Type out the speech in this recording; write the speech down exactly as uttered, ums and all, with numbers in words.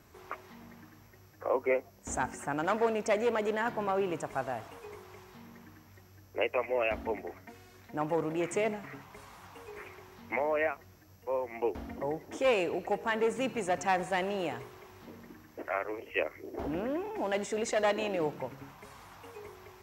Okay. Safi sana. Naomba unitajie majina yako mawili tafadhali. Naitwa Moya Pombo. Naomba urudie tena. Moya Pombo. Okay, uko pande zipi za Tanzania? Arusha. Mm, unajishughulisha na nini huko?